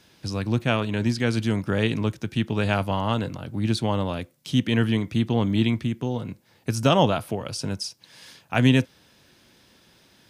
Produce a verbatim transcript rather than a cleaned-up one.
Because like, look how, you know, these guys are doing great, and look at the people they have on, and like, we just want to like keep interviewing people and meeting people, and it's done all that for us. And it's, I mean, it,